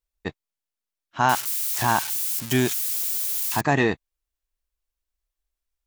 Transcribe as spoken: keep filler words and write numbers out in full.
は、か、る、測る。